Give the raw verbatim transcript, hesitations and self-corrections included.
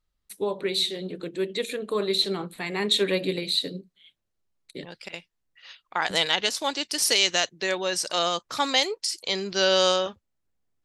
cooperation. You could do a different coalition on financial regulation. Yeah. Okay. All right, then I just wanted to say that there was a comment in the